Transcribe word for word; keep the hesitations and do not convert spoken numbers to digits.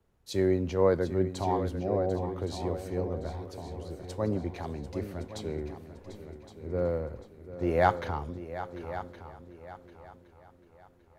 Do you enjoy the good times more because you'll feel the bad times? It's when you become indifferent to the, the outcome.